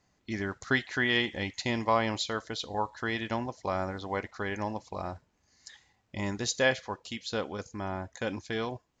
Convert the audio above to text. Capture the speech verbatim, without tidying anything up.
either pre-create a ten volume surface or create it on the fly. There's a way to create it on the fly. And this dashboard keeps up with my cut and fill.